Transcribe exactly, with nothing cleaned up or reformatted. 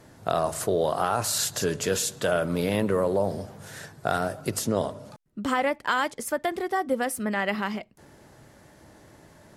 uh, for us to just uh, meander along. Uh, it's not. Bharat आज स्वतंत्रता दिवस मना रहा है.